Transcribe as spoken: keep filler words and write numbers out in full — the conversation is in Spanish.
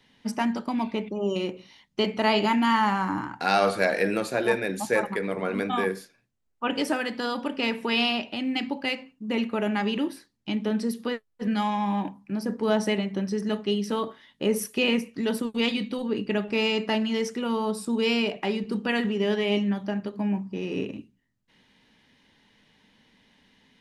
es tanto como que te, te traigan a, Ah, o sea, él no sale la en el set que plataforma. normalmente No, es. porque sobre todo porque fue en época del coronavirus, entonces pues no, no se pudo hacer. Entonces lo que hizo es que es- lo subió a YouTube y creo que Tiny Desk lo sube a YouTube, pero el video de él no tanto como que